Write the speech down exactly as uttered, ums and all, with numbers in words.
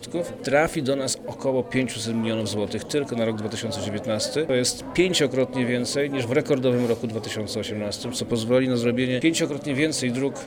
Trafi do nas około pięćset milionów złotych tylko na rok dwa tysiące dziewiętnasty. To jest pięciokrotnie więcej niż w rekordowym roku dwa tysiące osiemnastym, co pozwoli na zrobienie pięciokrotnie więcej dróg